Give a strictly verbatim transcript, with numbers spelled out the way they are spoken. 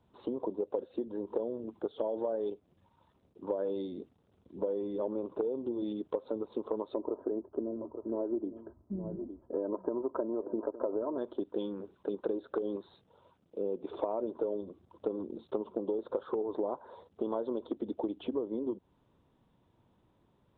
cinco desaparecidos, então o pessoal vai, vai, vai aumentando e passando essa informação para frente que não, não é verídica. Não é verídica. É, nós temos o canil aqui em Cascavel, né, que tem, tem três cães é, de Faro, então tam, estamos com dois cachorros lá. Tem mais uma equipe de Curitiba vindo.